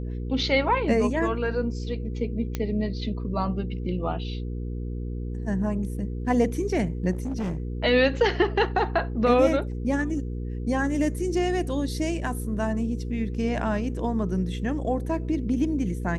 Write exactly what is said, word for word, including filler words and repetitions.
Bu şey var ya, Ee, yani doktorların sürekli teknik terimler için kullandığı bir dil var. ha, hangisi? Ha, Latince, Latince. Evet. Evet, Doğru. yani yani Latince, evet, o şey aslında hani hiçbir ülkeye ait olmadığını düşünüyorum. Ortak bir bilim dili sanki.